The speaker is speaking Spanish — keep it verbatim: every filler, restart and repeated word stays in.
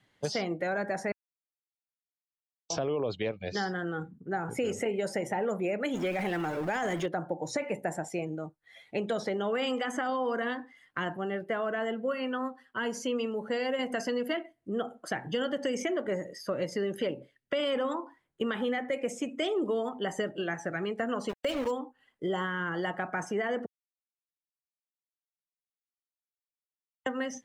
Docente, ahora te hace... Salgo los viernes. No, no, no. no sí, sí, yo sé, sales los viernes y llegas en la madrugada. Yo tampoco sé qué estás haciendo. Entonces, no vengas ahora a ponerte ahora del bueno. Ay, sí, mi mujer está siendo infiel. No, o sea, yo no te estoy diciendo que he sido infiel, pero imagínate que si tengo las, las herramientas, no, si tengo la, la capacidad de viernes